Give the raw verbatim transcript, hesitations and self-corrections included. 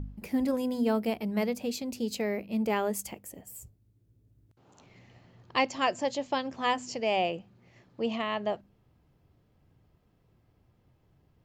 a Kundalini yoga and meditation teacher in Dallas, Texas. I taught such a fun class today. We had the